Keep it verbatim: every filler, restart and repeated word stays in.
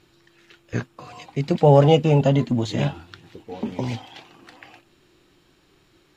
Oh, itu powernya itu yang tadi tuh bos ya. Ya itu powernya. Oh.